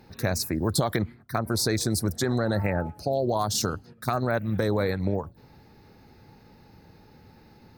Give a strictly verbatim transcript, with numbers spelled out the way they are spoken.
podcast feed. We're talking conversations with Jim Renahan, Paul Washer, Conrad Mbewe, and more.